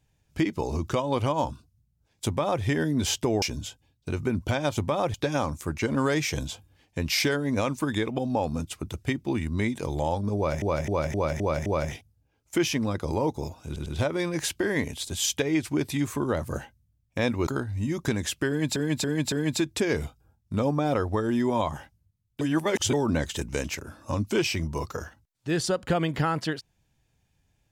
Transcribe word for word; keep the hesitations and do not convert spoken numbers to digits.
people who call it home. It's about hearing the stories that have been passed about down for generations and sharing unforgettable moments with the people you meet along the way. way, way, way, way, way. Fishing like a local is having an experience that stays with you forever. And with her, you can experience, experience, experience it too, no matter where you are. Do your next adventure on Fishing Booker. This upcoming concert